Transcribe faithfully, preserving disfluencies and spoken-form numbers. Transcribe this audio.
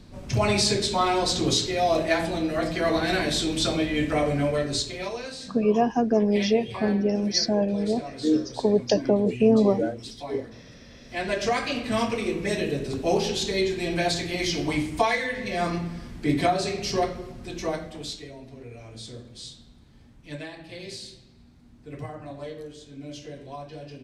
twenty-six miles to a scale at Athlone, North Carolina. I assume some of you probably know where the scale is. Kuhira hagamije kongera umusaruro ku butaka buhingwa. And the trucking company admitted at the OSHA stage of the investigation, we fired him because he trucked the truck to a scale and put it out of service. In that case, the Department of Labor's administrative law judge